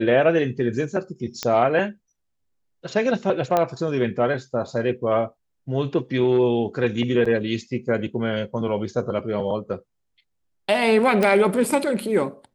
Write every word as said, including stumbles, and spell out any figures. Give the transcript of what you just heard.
l'era dell'intelligenza artificiale, sai che la, fa- la stanno facendo diventare questa serie qua molto più credibile e realistica di come quando l'ho vista per la prima volta. Eh, guarda, l'ho pensato anch'io.